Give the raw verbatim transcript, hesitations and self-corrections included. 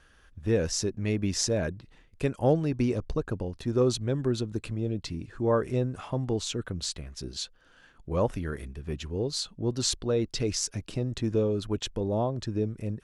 This, it may be said, can only be applicable to those members of the community who are in humble circumstances. Wealthier individuals will display tastes akin to those which belong to them in